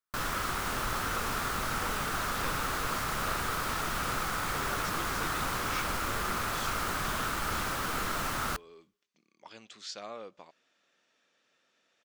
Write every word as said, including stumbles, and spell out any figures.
Rien de tout ça. Euh, par...